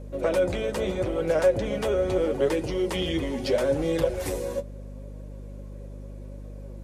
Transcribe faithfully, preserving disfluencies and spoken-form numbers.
Palagini Ronaldinho, Berejubi Jamila.